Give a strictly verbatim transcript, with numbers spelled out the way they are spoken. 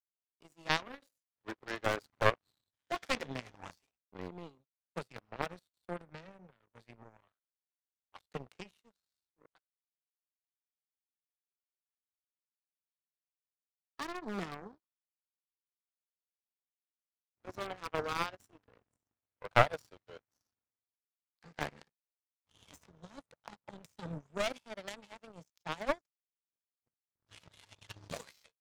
Is he ours? With three guys close. What kind of man was he? What do you mean? Was he a modest sort of man, or was he more ostentatious? I don't know. He's going to have a lot of secrets. What kind of secrets? Okay. He's loved up on some redhead and I'm having his child?